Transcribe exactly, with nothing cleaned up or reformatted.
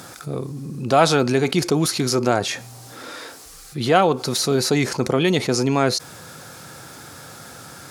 даже для каких-то узких задач. Я вот в своих направлениях я занимаюсь